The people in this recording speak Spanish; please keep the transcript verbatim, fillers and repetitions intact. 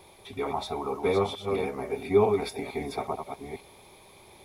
idiomas europeos, que mereció prestigio y desarrollo.